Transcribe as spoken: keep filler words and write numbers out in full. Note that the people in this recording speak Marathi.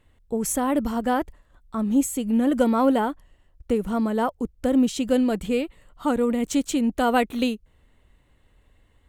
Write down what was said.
ओसाड भागात आम्ही सिग्नल गमावला तेव्हा मला उत्तर मिशिगनमध्ये हरवण्याची चिंता वाटली.